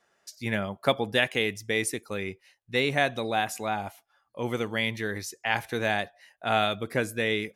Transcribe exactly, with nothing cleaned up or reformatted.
you know, couple decades, basically, they had the last laugh over the Rangers after that, uh, because they